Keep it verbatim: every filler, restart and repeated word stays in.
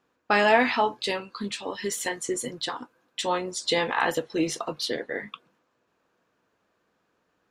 Belair helps Jim control his senses and jo- joins Jim as a police observer.